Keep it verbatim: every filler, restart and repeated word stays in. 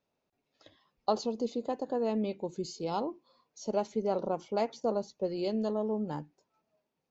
El certificat acadèmic oficial serà fidel reflex de l'expedient de l'alumnat.